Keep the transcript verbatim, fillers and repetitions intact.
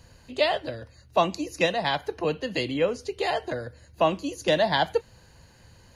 together. Funky's gonna have to put the videos together. Funky's gonna have to